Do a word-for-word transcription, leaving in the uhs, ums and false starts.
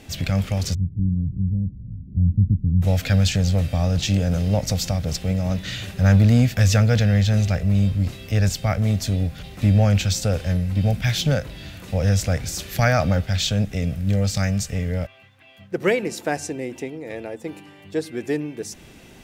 It's become fast involve chemistry as well, biology, and lots of stuff that's going on. And I believe as younger generations like me, we, it inspired me to be more interested and be more passionate, or just like fire up my passion in neuroscience area. The brain is fascinating, and I think just within the